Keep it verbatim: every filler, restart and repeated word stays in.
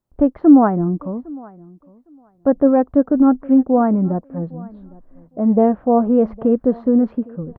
Take some wine, uncle. But the rector could not drink wine in that presence, and therefore he escaped as soon as he could.